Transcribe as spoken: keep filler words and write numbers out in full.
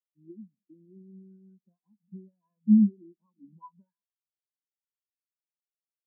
يهدي كأحياء الأرض